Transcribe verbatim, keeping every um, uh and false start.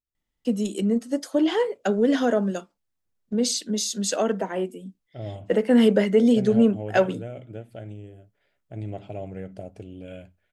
دي ان انت تدخلها اولها رملة، مش مش مش ارض عادي. اه. فده كان هيبهدل لي ثانية، هدومي هو ده قوي. ده ده في انهي انهي مرحلة عمرية بتاعت ال